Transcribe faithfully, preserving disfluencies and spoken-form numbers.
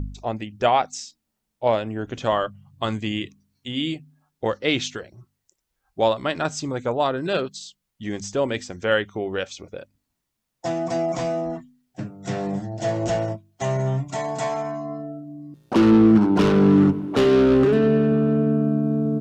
on the dots on your guitar on the E or A string. While it might not seem like a lot of notes, you can still make some very cool riffs with it.